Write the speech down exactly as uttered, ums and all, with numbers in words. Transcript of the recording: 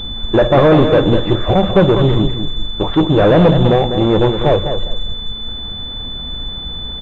La parole est à Monsieur François de Rizy pour soutenir l'amendement numéro cinq.